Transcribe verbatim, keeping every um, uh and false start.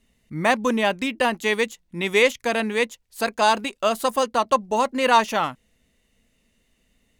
ਮੈਂ ਬੁਨਿਆਦੀ ਢਾਂਚੇ ਵਿੱਚ ਨਿਵੇਸ਼ ਕਰਨ ਵਿੱਚ ਸਰਕਾਰ ਦੀ ਅਸਫ਼ਲਤਾ ਤੋਂ ਬਹੁਤ ਨਿਰਾਸ਼ ਹਾਂ।